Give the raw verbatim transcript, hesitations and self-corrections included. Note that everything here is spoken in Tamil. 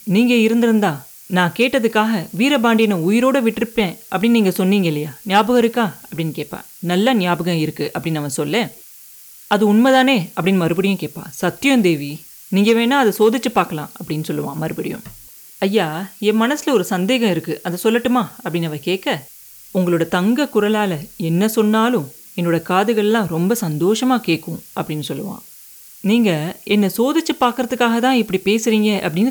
நீங்கள் இருந்திருந்தா நான் கேட்டதுக்காக வீரபாண்டியனை உயிரோடு விட்டுருப்பேன் அப்படின்னு நீங்கள் சொன்னீங்க இல்லையா, ஞாபகம் இருக்கா அப்படின்னு கேட்பான். நல்ல ஞாபகம் இருக்குது அப்படின்னு அவன் சொல்ல, அது உண்மைதானே அப்படின்னு மறுபடியும் கேட்பான். சத்தியம் தேவி, நீங்கள் வேணால் அதை சோதிச்சு பார்க்கலாம் அப்படின்னு சொல்லுவான் மறுபடியும். ஐயா, என் மனசில் ஒரு சந்தேகம் இருக்குது, அதை சொல்லட்டுமா அப்படின்னு அவ கேட்க, உங்களோட தங்க குரலால் என்ன சொன்னாலும் என்னோட காதுகள்லாம் ரொம்ப சந்தோஷமாக கேட்கும் அப்படின்னு சொல்லுவான். நீங்கள் என்னை சோதிச்சு பார்க்கறதுக்காக தான் இப்படி பேசுகிறீங்க அப்படின்னு